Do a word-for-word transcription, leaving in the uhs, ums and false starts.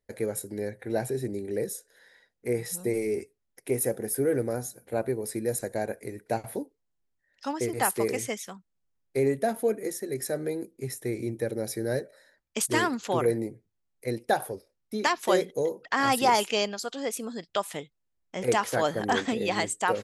que vas a tener clases en inglés, Ujú. este, que se apresure lo más rápido posible a sacar el TOEFL. ¿Cómo es el TAFO? ¿Qué es Este, eso? el TOEFL es el examen este, internacional de tu Stanford, rendimiento. El TOEFL, TAFL. T E O, Ah, así ya, el es. que nosotros decimos el TOEFL. El TAFL. Ah, Exactamente, ya, el TOEFL.